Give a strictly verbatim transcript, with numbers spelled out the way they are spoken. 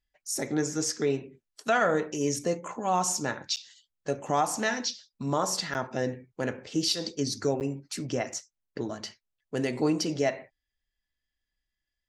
Second is the screen. Third is the cross-match. The cross-match must happen when a patient is going to get blood, when they're going to get